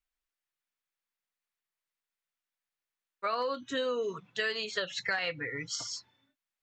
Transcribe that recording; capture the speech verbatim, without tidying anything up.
Road to thirty subscribers.